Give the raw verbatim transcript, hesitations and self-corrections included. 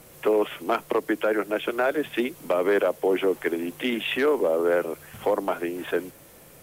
más propietarios nacionales, sí, va a haber apoyo crediticio, va a haber formas de incentivar